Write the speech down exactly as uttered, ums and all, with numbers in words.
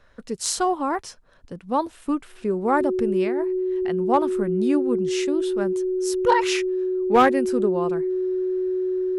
worked it so hard that one foot flew right up in the air and one of her new wooden shoes went splash right into the water.